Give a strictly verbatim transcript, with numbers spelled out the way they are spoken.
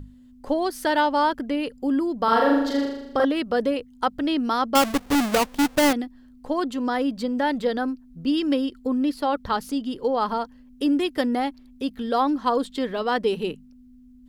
खो सरावाक दे उलु बारम च पले बधे, अपने मां बब्ब ते लौह्की भैन खो जुमाई जिंदा जनम बीह् मई उन्नी सौ ठासी गी होआ हा, इं'दे कन्नै इक लान्गहाउस च र'वा दे हे।